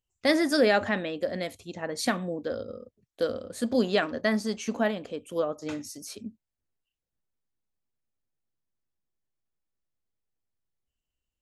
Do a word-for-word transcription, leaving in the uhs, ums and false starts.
但是这个要看每一个 N F T 它的项目的的是不一样的，但是区块链可以做到这件事情。